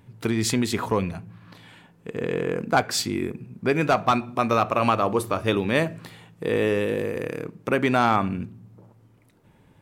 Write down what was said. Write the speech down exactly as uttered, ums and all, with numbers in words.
τρεις και μισό χρόνια. Ε, εντάξει, δεν είναι τα, πάντα τα πράγματα όπως τα θέλουμε. Ε, πρέπει να,